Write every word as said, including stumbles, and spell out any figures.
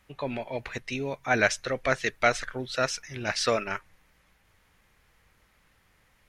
como objetivo a las tropas de paz rusas en la zona.